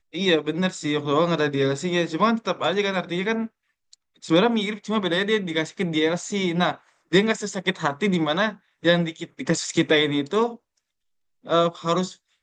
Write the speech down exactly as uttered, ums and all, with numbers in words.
Iya bener sih, waktu awal nggak ada D L C-nya. Cuma kan tetap aja kan artinya kan sebenarnya mirip, cuma bedanya dia dikasih ke D L C. Nah, dia nggak sesakit hati di mana yang di, di kasus kita ini itu eh, harus